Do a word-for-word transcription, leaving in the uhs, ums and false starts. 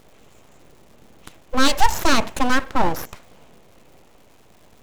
Найди сайт Кинопоиск.